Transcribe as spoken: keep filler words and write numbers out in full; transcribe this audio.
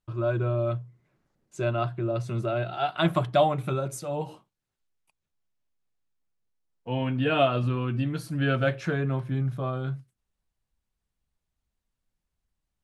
leider sehr nachgelassen und ist ein- einfach dauernd verletzt auch. Und ja, also die müssen wir wegtraden auf jeden Fall.